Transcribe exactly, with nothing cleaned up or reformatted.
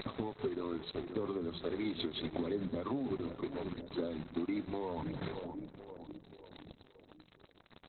pero el sector de los servicios y cuarenta rubros que comienza el turismo